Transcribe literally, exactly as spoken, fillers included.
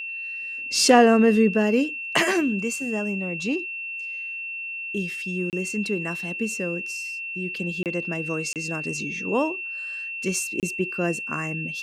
Shalom, everybody. This is Eleanor G. If you listen to enough episodes, you can hear that my voice is not as usual. This is because I'm